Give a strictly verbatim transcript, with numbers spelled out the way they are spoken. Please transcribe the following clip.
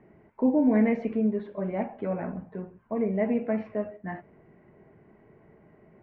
Kogu mu enesekindlus oli äkki olematu, olin läbipaistev, nähtav.